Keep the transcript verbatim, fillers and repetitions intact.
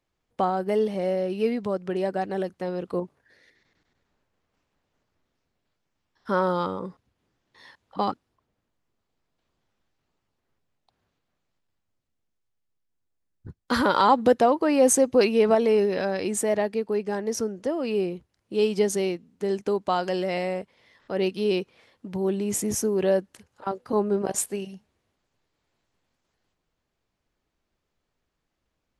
पागल है, ये भी बहुत बढ़िया गाना लगता है मेरे को। हाँ। और हाँ, आप बताओ कोई ऐसे प- ये वाले अ, इस एरा के कोई गाने सुनते हो ये, यही जैसे दिल तो पागल है, और एक ये भोली सी सूरत, आंखों में मस्ती।